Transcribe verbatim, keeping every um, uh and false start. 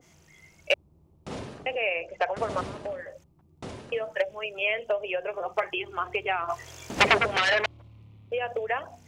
Que, que está conformado por dos, tres movimientos y otros dos partidos más que ya se sumaron a la candidatura.